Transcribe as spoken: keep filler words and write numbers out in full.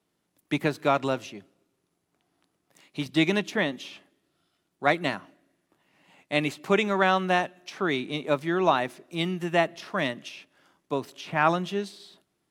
Because God loves you. He's digging a trench right now. And He's putting around that tree of your life, into that trench, both challenges